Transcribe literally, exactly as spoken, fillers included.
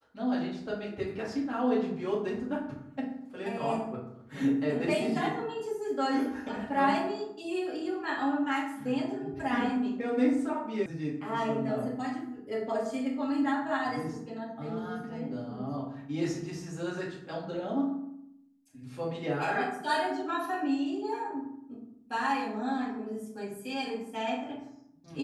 Não, a gente também teve que assinar o H B O dentro da Prime. Falei, nossa. É Tem exatamente esses dois, o Prime e, e o, o Max dentro do Prime. Eu nem sabia desse jeito. Ah, então você pode, eu posso te recomendar várias, porque nós temos. Ah, legal. E esse This Is Us é, tipo, é um drama familiar? É uma história de uma família, pai, mãe, como eles se conheceram, etcétera. Hum.